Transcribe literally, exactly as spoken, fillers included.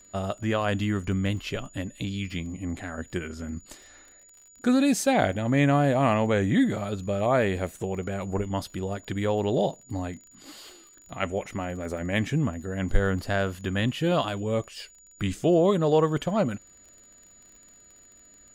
uh, the idea of dementia and aging in characters, and because it is sad. I mean, I, I don't know about you guys, but I have thought about what it must be like to be old a lot. Like, I've watched my, as I mentioned, my grandparents have dementia. I worked before in a lot of retirement